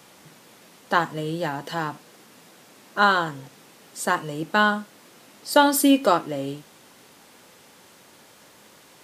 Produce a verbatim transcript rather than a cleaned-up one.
達里也塔、安、薩里巴、桑斯葛里。